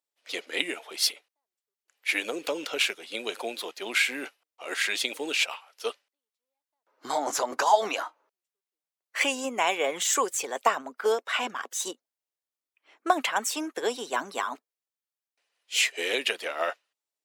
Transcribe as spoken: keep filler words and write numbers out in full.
也没人会信，只能当他是个因为工作丢失而失心疯的傻子。孟总高明。黑衣男人竖起了大拇哥拍马屁。孟长青得意洋洋，学着点儿，